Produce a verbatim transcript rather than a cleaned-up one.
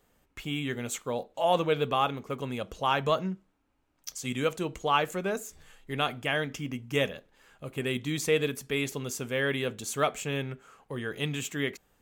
P, you're going to scroll all the way to the bottom and click on the apply button. So you do have to apply for this. You're not guaranteed to get it. Okay, they do say that it's based on the severity of disruption or your industry.